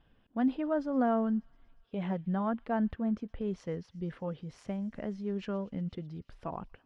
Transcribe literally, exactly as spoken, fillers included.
When he was alone, he had not gone twenty paces before he sank as usual into deep thought.